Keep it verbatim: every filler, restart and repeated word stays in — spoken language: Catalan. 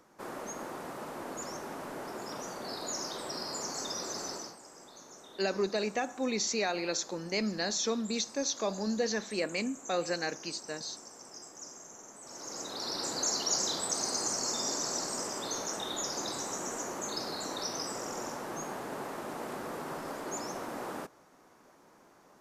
La brutalitat policial i les condemnes són vistes com un desafiament pels anarquistes.